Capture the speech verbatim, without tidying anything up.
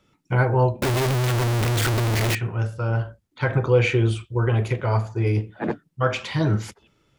All right, well, patient with uh, technical issues, we're going to kick off the March tenth